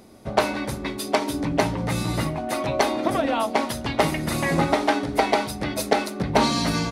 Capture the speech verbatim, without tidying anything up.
Come on, y'all.